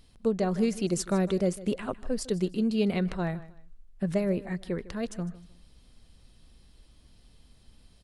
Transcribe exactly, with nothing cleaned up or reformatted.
Dalhousie described it as the outpost of the Indian Empire, a very accurate title.